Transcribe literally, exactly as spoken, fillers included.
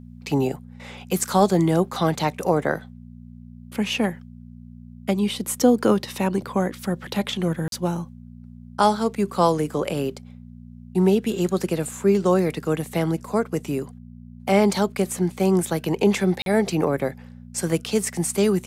you. It's called a no-contact order. For sure. And you should still go to family court for a protection order as well. I'll help you call legal aid. You may be able to get a free lawyer to go to family court with you and help get some things like an interim parenting order so the kids can stay with